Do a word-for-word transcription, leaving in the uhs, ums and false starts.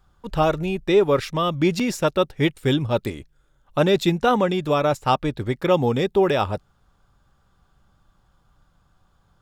થારની તે વર્ષમાં બીજી સતત હિટ ફિલ્મ હતી અને ચિંતામણી દ્વારા સ્થાપિત વિક્રમોને તોડ્યા હતા.